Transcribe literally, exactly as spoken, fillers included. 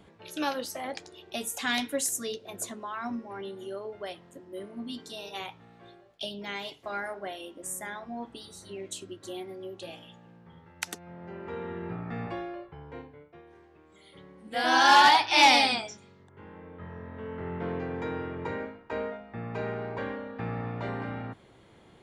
His mother said, "It's time for sleep, and tomorrow morning you'll awake. The moon will begin at a night far away. The sun will be here to begin a new day." The end.